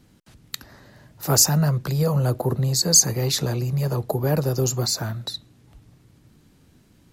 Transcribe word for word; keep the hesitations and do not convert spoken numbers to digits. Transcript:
Façana amplia on la cornisa segueix la línia del cobert de dos vessants.